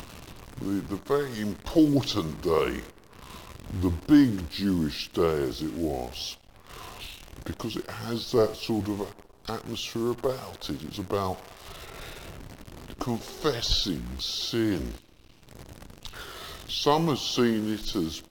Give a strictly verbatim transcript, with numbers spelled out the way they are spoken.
the, the very important day, the big Jewish day as it was, because it has that sort of atmosphere about it. It's about confessing sin. Some have seen it as